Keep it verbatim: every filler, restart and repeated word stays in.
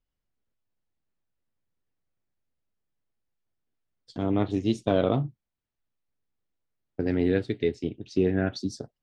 O sea, narcisista, ¿verdad? Pues de medida que sí, sí es narciso.